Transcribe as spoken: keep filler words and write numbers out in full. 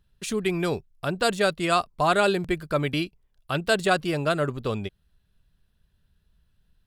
షూటింగ్ను అంతర్జాతీయ Paralympic committee అంతర్జాతీయంగా నడుపుతోంది.